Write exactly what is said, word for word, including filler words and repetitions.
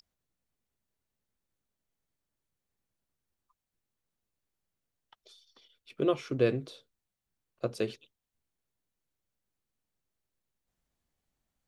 Ich bin noch Student, tatsächlich.